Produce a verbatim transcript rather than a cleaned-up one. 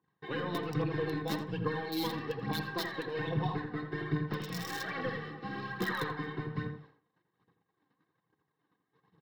Well, I just want a little bombastic, romantic, fantastic little pop.